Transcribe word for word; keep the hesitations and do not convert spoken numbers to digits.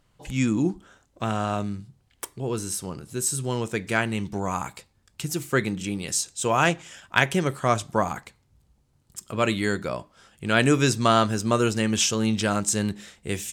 you. Um, what was this one? This is one with a guy named Brock. Kid's a friggin' genius. So I, I came across Brock about a year ago. You know, I knew of his mom. His mother's name is Chalene Johnson. If